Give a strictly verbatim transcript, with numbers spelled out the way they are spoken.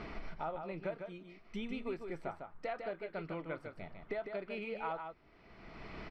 आप अपने घर की टीवी को इसके साथ टैप करके कंट्रोल कर सकते हैं। टैप करके ही आप